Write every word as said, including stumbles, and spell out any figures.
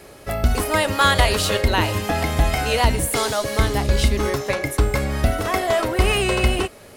It's not a man that you should lie, neither the son of man that you should repent.